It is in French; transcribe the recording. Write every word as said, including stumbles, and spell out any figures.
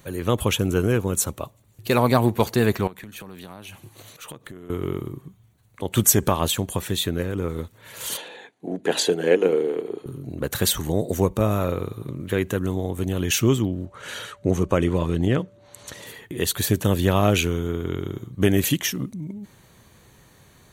Les vingt prochaines années vont être sympas. Quel regard vous portez avec le recul sur le virage ? Je crois que euh, dans toute séparation professionnelle euh, ou personnelle, euh, bah, très souvent, on voit pas euh, véritablement venir les choses ou, ou on veut pas les voir venir. Est-ce que c'est un virage euh, bénéfique ? Je...